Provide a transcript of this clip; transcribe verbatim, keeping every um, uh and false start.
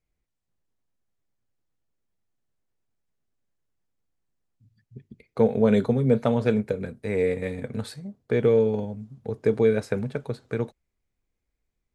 ¿Cómo- bueno, ¿y cómo inventamos el Internet? Eh, no sé, pero usted puede hacer muchas cosas, pero